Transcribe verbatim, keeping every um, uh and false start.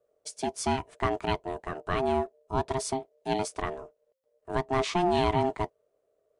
инвестиции в конкретную компанию, отрасль или страну. В отношении рынка